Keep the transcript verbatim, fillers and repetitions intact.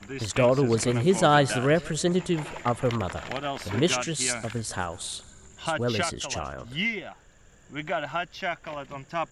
His daughter was in his eyes the representative of her mother, the mistress of his house, as well as his child. Yeah, we got hot chocolate on top.